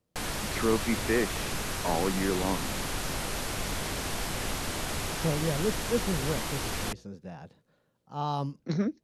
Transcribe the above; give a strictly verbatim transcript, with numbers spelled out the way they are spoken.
Trophy fish all year long. So yeah, this this is Rick. This is Jason's dad. Um, mm-hmm.